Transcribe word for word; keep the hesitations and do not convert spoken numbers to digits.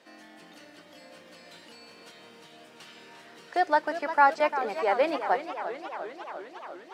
Good luck with your project, and if you have any questions,